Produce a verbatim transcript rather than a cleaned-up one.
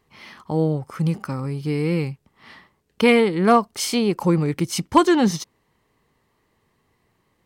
어, 그니까요. 이게 갤럭시 거의 뭐 이렇게 짚어주는 수준.